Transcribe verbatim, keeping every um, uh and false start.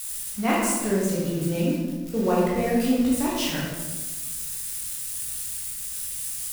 Next Thursday evening, the white bear came to fetch her.